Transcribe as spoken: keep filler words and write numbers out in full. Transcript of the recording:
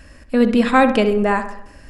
It would be hard getting back.